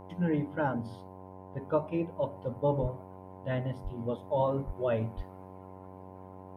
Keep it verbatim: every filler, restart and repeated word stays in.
In revolutionary France, the cockade of the Bourbon dynasty was all white.